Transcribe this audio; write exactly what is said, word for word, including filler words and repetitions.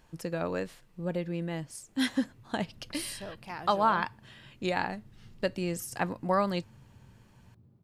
to go with what did we miss? Like so casual. A lot. Yeah. But these, I've, we're only